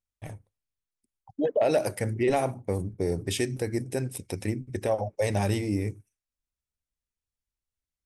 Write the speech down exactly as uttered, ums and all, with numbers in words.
يعني هو لا لا، كان بيلعب ب- بشدة جدا في التدريب بتاعه، باين عليه.